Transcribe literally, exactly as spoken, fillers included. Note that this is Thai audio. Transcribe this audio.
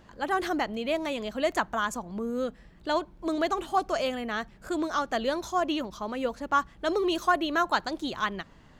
แล้วเราทำแบบนี้ได้ยังไงอย่างไงเขาเรียกจับปลาสองมือแล้วมึงไม่ต้องโทษตัวเองเลยนะคือมึงเอาแต่เรื่องข้อดีของเขามายกใช่ปะแล้วมึงมีข้อดีมากกว่าตั้งกี่อันน่ะ